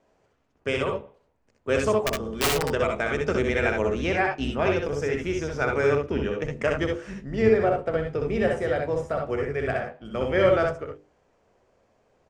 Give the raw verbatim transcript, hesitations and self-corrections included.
Pero eso cuando tuvimos un departamento que mira la cordillera y no hay otros edificios alrededor tuyo. En cambio, mi departamento mira hacia la costa, por ende la, no veo las...